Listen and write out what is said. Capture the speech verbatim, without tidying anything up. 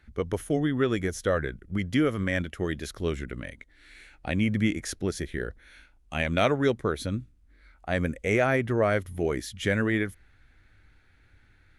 But before we really get started, we do have a mandatory disclosure to make. I need to be explicit here. I am not a real person. I am an A I-derived voice generated